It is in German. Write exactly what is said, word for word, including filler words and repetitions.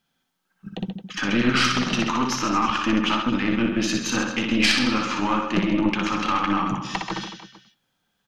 Ferrer spielte kurz danach dem Plattenlabelbesitzer Eddie Shuler vor, der ihn unter Vertrag nahm.